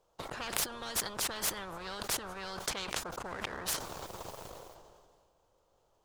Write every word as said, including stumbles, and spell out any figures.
Katzen was interested in reel-to-reel tape recorders.